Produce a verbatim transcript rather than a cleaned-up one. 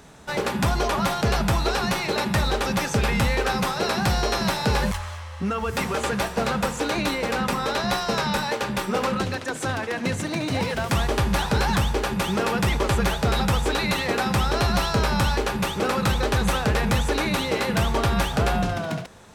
नव दिवस गटाला बसली येडा माय, नव रंगाच्या साड्या नेसली येडा माय, नव दिवस गटाला बसली येडा माय, नव रंगाच्या साड्या नेसली येडा माय.